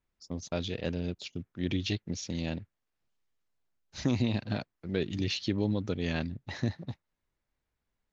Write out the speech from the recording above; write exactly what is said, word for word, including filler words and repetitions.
Sen sadece el ele tutup yürüyecek misin yani? Ve ilişki bu mudur yani?